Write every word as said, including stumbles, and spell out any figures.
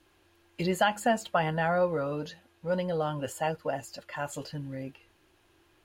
It is accessed by a narrow road running along the south-west of Castleton Rig.